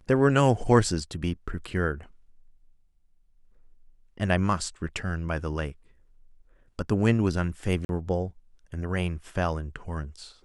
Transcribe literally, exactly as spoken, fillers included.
There were no horses to be procured, and I must return by the lake. But the wind was unfavorable, and the rain fell in torrents.